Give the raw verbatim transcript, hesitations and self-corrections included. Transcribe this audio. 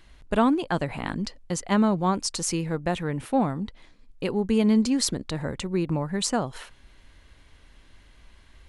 But on the other hand, as Emma wants to see her better informed, it will be an inducement to her to read more herself.